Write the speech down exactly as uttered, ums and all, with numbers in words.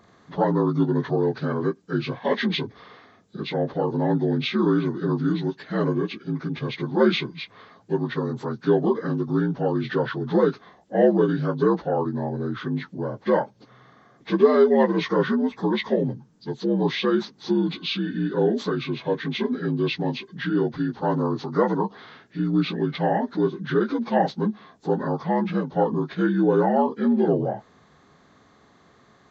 primary gubernatorial candidate, Asa Hutchinson. It's all part of an ongoing series of interviews with candidates in contested races. Libertarian Frank Gilbert and the Green Party's Joshua Drake already have their party nominations wrapped up. Today, we'll have a discussion with Curtis Coleman. The former Safe Foods C E O faces Hutchinson in this month's G O P primary for governor. He recently talked with Jacob Kaufman from our content partner K U A R in Little Rock.